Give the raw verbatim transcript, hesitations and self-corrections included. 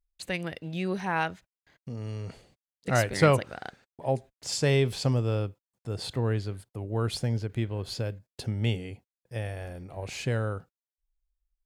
thing that you have mm. experience All right, so like that. I'll save some of the, the stories of the worst things that people have said to me, and I'll share